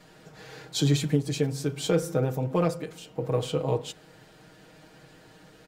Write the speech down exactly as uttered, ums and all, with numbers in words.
trzydzieści pięć tysięcy przez telefon po raz pierwszy. Poproszę o